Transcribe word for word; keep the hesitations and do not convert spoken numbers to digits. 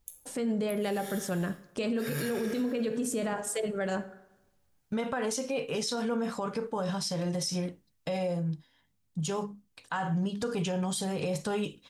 ofenderle a la persona, que es lo que, lo último que yo quisiera hacer, ¿verdad? Me parece que eso es lo mejor que puedes hacer, el decir, eh, yo admito que yo no sé esto y